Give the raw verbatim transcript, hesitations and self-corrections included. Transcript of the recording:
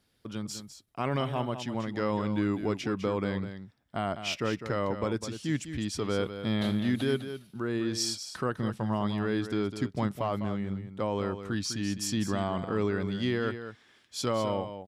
I don't know how much you want to go into what you're building at Strike Co, but it's a huge piece of it. And you did raise, correct me if I'm wrong, you raised a two point five million dollars pre-seed seed round earlier in the year. So